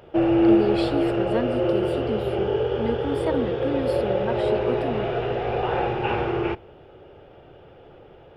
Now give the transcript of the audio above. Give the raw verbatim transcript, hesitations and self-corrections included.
Les chiffres indiqués ci-dessus ne concernent que le seul marché automobile.